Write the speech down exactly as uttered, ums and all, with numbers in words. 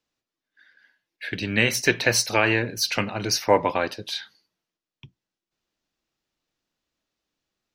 Für die nächste Testreihe ist schon alles vorbereitet.